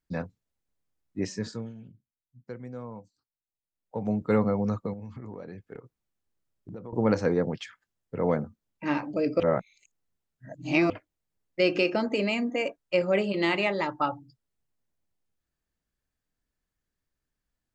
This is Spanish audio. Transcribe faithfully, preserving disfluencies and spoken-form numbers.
¿ya? Y ese es un término común, creo, en algunos, algunos lugares, pero yo tampoco me la sabía mucho. Pero bueno, Ah, voy con otra. ¿De qué continente es originaria la papa?